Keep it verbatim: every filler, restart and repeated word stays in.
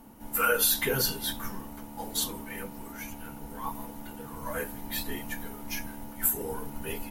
Vasquez's group also ambushed and robbed an arriving stagecoach before making